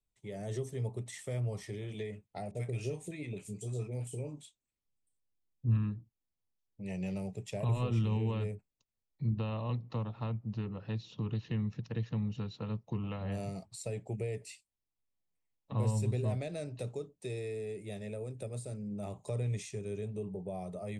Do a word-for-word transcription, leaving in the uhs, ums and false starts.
يعني أنا جوفري ما كنتش فاهم هو شرير ليه. انا فاكر جوفري اللي في مسلسل جيم اوف ثرونز، امم. يعني انا ما كنتش عارف اه، هو اللي شرير هو ليه. ده اكتر حد بحسه رخم في تاريخ المسلسلات كلها يعني. آه سايكوباتي. اه، بس بالظبط. بالامانه انت كنت، يعني لو انت مثلا هتقارن الشريرين دول ببعض،